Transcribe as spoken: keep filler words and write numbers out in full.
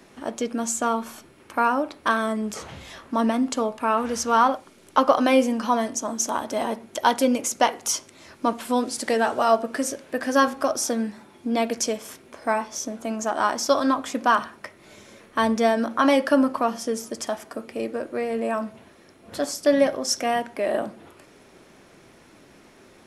I did myself proud and my mentor proud as well. I got amazing comments on Saturday. I, I didn't expect my performance to go that well because because I've got some negative press and things like that. It sort of knocks you back, and um, I may come across as the tough cookie, but really I'm just a little scared girl.